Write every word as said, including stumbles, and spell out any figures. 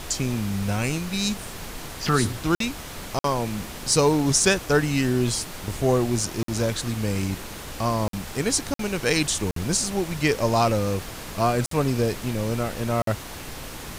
nineteen ninety-three. Three. Um, so it was set thirty years before it was it was actually made. Um, and it's a coming of age story. And this is what we get a lot of. Uh, it's funny that, you know, in our in our